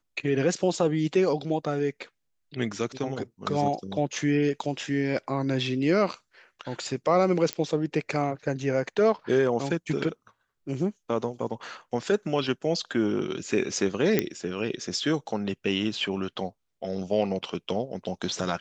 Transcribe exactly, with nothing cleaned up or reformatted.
que les responsabilités augmentent avec. Donc, Exactement, quand, exactement. quand tu es, quand tu es un ingénieur, donc c'est pas la même responsabilité qu'un qu'un directeur. Et en Donc, fait, tu peux. Mhm, Pardon, pardon. En fait, moi, je pense que c'est c'est vrai, c'est vrai, c'est sûr qu'on est payé sur le temps. On vend notre temps en tant que salarié.